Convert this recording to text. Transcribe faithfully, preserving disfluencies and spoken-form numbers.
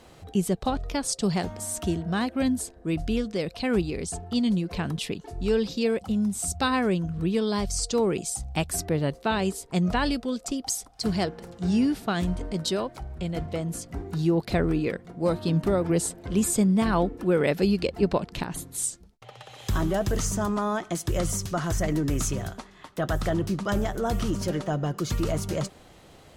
is a podcast to help skilled migrants rebuild their careers in a new country. You'll hear inspiring real-life stories, expert advice, and valuable tips to help you find a job and advance your career. Work in progress. Listen now wherever you get your podcasts. Anda bersama S B S Bahasa Indonesia. Dapatkan lebih banyak lagi cerita bagus di S B S.